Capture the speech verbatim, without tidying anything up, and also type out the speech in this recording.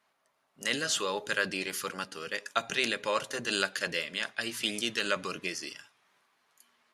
Nella sua opera di riformatore aprì le porte dell'Accademia ai figli della borghesia.